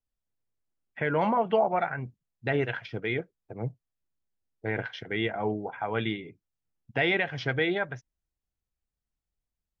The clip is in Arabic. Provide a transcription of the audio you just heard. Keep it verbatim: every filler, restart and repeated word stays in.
حلو. هو الموضوع عباره عن دايره خشبيه، تمام. دايره خشبيه او حوالي دايره خشبيه بس.